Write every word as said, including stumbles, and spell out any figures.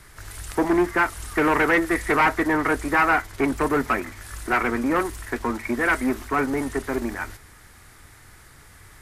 Comunica que los rebeldes se baten en retirada en todo el país. La rebelión se considera virtualmente terminada.